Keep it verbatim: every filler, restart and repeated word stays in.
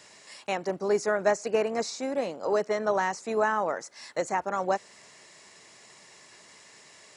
Hampton police are investigating a shooting within the last few hours. This happened on West